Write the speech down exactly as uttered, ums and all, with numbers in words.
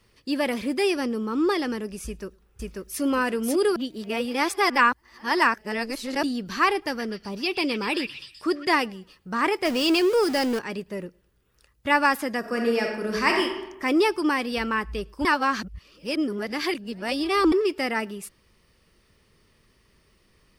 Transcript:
ಇವರ ಹೃದಯವನ್ನು ಮಮ್ಮಲ ಮರುಗಿಸಿತು. ಸುಮಾರು ಮೂರು ಈ ಭಾರತವನ್ನು ಪರ್ಯಟನೆ ಮಾಡಿ ಖುದ್ದಾಗಿ ಭಾರತವೇನೆಂಬುದನ್ನು ಅರಿತರು. ಪ್ರವಾಸದ ಕೊನೆಯ ಕುರುಹಾಗಿ ಕನ್ಯಾಕುಮಾರಿಯ ಮಾತೆ ಕುನವಾಹ ಎಂದು ಮದಹರ್ಗಿ ವೈರಾನ್ವಿತರಾಗಿ